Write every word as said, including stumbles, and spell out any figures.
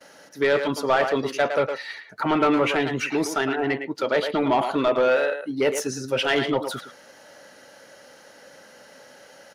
wird und so weiter. Und ich glaube, da, da kann man dann wahrscheinlich am Schluss eine, eine gute Rechnung machen, aber jetzt ist es wahrscheinlich noch zu